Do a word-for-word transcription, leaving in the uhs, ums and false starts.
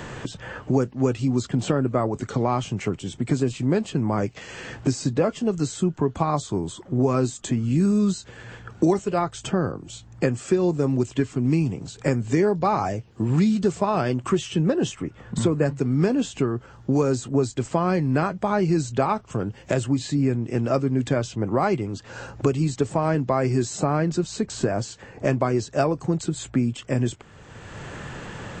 what what he was concerned about with the Colossian churches, because as you mentioned, Mike, the seduction of the super apostles was to use Orthodox terms and fill them with different meanings, and thereby redefine Christian ministry, mm-hmm. so that the minister was was defined not by his doctrine, as we see in, in other New Testament writings, but he's defined by his signs of success and by his eloquence of speech and his